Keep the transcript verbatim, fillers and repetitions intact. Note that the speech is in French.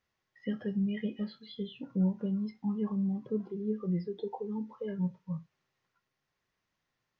Certaines mairies, associations ou organismes environnementaux délivrent des autocollants prêts à l'emploi.